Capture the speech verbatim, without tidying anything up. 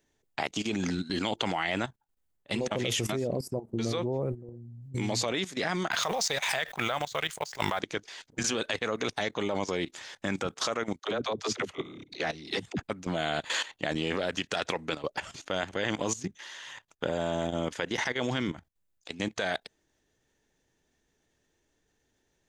هتيجي لنقطه معينه انت النقطة مفيش مثلا. الأساسية أصلا في بالظبط، الموضوع إنه مم. المصاريف دي اهم، خلاص هي الحياه كلها مصاريف اصلا بعد كده. بالنسبه لاي راجل الحياه كلها مصاريف. انت تتخرج من الكليه تقعد تصرف ال- يعني لحد ما يعني بقى دي بتاعت ربنا بقى. فا- فاهم قصدي؟ ف... فدي حاجه مهمه ان انت